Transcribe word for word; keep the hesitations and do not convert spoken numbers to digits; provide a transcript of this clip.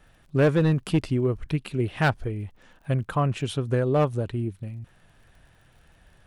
Levin and Kitty were particularly happy and conscious of their love that evening.